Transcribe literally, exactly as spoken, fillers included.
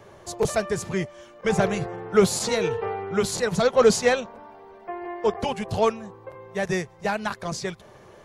au Saint-Esprit. Mes amis, le ciel, le ciel, vous savez quoi le ciel? Autour du trône, il y a, des, il y a un arc-en-ciel.